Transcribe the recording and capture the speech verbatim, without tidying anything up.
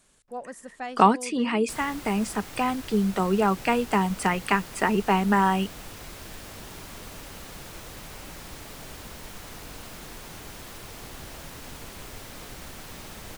嗰次喺山頂十間見到有雞蛋仔格仔餅賣。